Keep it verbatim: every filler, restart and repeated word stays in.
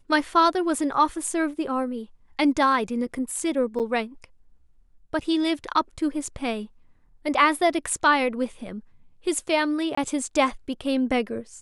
My father was an officer of the army and died in a considerable rank. But he lived up to his pay, and as that expired with him, his family at his death became beggars.